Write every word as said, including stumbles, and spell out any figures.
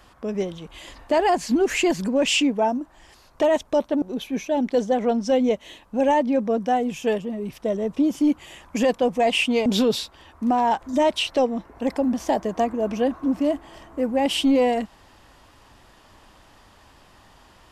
powiedzieć. Teraz znów się zgłosiłam. Teraz potem usłyszałam to zarządzenie w radio bodajże i w telewizji, że to właśnie Z U S ma dać tą rekompensatę, tak dobrze mówię? Właśnie